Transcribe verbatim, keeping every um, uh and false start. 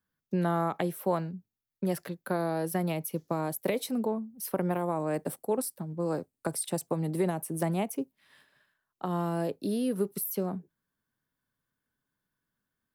на iPhone несколько занятий по стретчингу, сформировала это в курс. Там было, как сейчас помню, двенадцать занятий. И выпустила.